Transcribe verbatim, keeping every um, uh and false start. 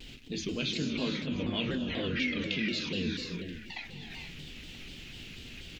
is the western part of the modern parish of Kingsclere.